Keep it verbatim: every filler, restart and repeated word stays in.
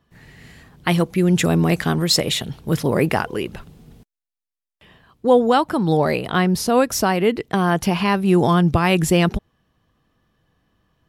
I hope you enjoy my conversation with Lori Gottlieb. Well, welcome, Lori. I'm so excited uh, to have you on By Example.